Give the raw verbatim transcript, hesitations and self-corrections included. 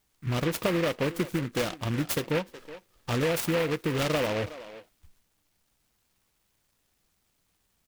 Marruskadura koefizientea handitzeko aleazioa hobetu beharra dago.